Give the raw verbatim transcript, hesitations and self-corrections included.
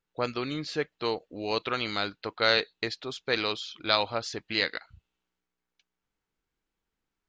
Cuando un insecto u otro animal toca estos pelos, la hoja se pliega.